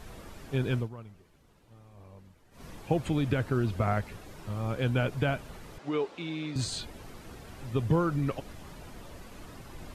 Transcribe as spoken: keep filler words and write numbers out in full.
in, in the running game. Um, hopefully Decker is back, uh, and that, that will ease the burden